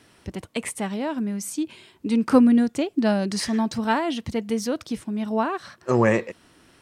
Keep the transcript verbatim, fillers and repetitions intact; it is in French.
peut-être extérieure, mais aussi d'une communauté, de, de son entourage, peut-être des autres qui font miroir. Ouais.